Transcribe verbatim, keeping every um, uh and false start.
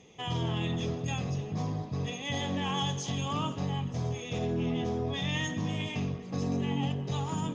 I look up to you, and out your hands, singing with me. Set the